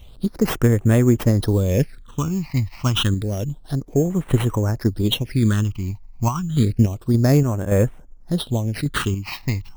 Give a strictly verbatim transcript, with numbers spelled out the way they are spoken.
If the spirit may return to earth, clothed in flesh and blood, and all the physical attributes of humanity, why may it not remain on earth as long as it sees fit?